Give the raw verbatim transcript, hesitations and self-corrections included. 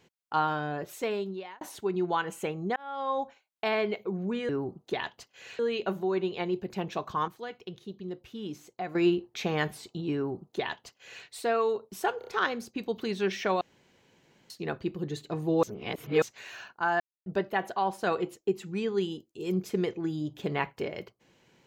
uh, saying yes when you want to say no, and really get really avoiding any potential conflict and keeping the peace every chance you get. So sometimes people pleasers show up, you know, people who just avoid it. Uh, but that's also, it's, it's really intimately connected